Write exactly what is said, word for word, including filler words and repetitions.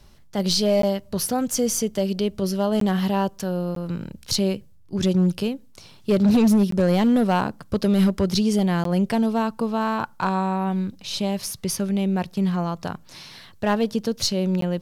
Takže poslanci si tehdy pozvali nahrát uh, tři úředníky. Jedním z nich byl Jan Novák, potom jeho podřízená Lenka Nováková a šéf spisovny Martin Halata. Právě tito tři měli